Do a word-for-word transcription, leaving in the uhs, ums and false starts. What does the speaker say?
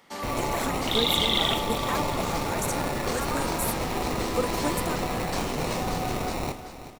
without a hard ice with Quince. Go to Quince dot com.